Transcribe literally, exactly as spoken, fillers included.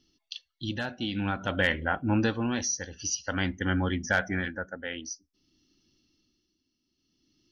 I dati in una tabella non devono essere fisicamente memorizzati nel database.